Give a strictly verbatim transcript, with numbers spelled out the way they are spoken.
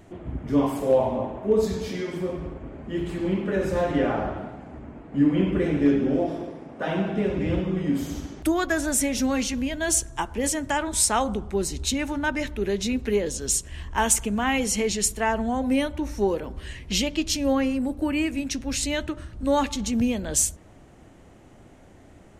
de uma forma positiva e que o empresariado e o empreendedor está entendendo isso. Todas as regiões de Minas apresentaram saldo positivo na abertura de empresas. As que mais registraram aumento foram Jequitinhonha e Mucuri, vinte por cento, norte de Minas,